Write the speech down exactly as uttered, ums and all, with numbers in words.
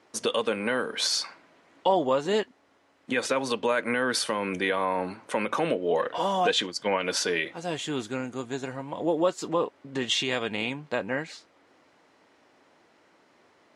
was the other nurse. Oh, was it? Yes, that was a black nurse from the um from the coma ward oh, that she was going to see. I thought she was going to go visit her mom. What what's what? Did she have a name? That nurse?